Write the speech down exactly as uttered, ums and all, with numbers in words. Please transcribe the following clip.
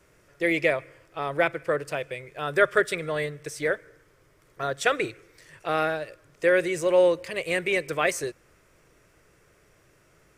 There you go, uh, rapid prototyping. Uh, they're approaching a million this year. Uh, Chumby, uh, there are these little kind of ambient devices.